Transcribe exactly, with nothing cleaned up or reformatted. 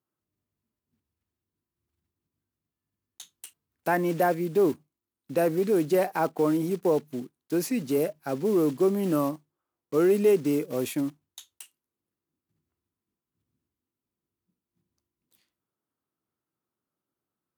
Ta ni Davido? Davido jẹ́ akọrin hip hop tó sì jẹ́ àbúrò gómìnà orílẹ̀-èdè Ọ̀ṣun.